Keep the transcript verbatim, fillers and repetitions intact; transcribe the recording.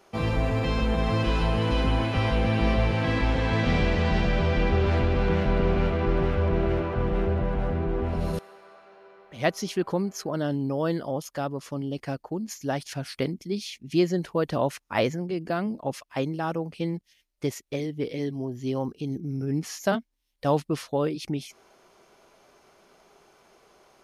Herzlich willkommen zu einer neuen Ausgabe von Lecker Kunst, leicht verständlich. Wir sind heute auf Reisen gegangen, auf Einladung hin des L W L-Museum in Münster. Darauf befreue ich mich